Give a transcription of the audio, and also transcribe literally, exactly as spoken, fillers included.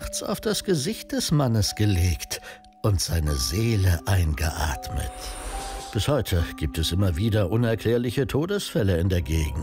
auf das Gesicht des Mannes gelegt und seine Seele eingeatmet. Bis heute gibt es immer wieder unerklärliche Todesfälle in der Gegend.